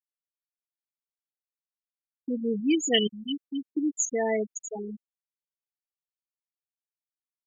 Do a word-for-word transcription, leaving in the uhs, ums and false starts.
Телевизор не включается.